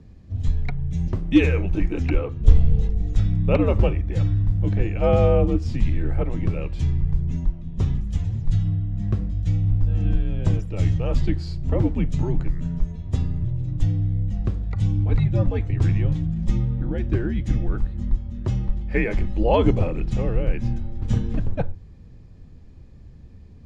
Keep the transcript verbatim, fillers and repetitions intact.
Yeah, we'll take that job. Not enough money, damn. Okay, uh, let's see here. How do I get out? Uh, diagnostics, probably broken. Why do you not like me, radio? You're right there, you can work. Hey, I can blog about it, alright.